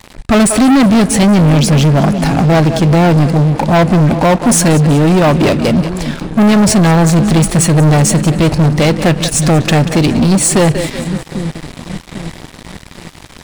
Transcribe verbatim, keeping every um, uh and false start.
Palestrina je bio cenjen još za života, a veliki deo njegovog obimnog opusa je bio i objavljen. U njemu se nalazi trista sedamdeset pet moteta, sto četiri mise,